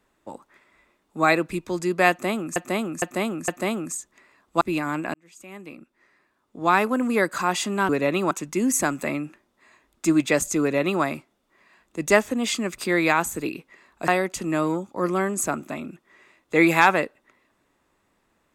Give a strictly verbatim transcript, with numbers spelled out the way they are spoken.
Why do people do bad things? Bad things, bad things, bad things. Why beyond understanding? Why, when we are cautioned not to do it anyway, to do something, do we just do it anyway? The definition of curiosity, a desire to know or learn something. There you have it.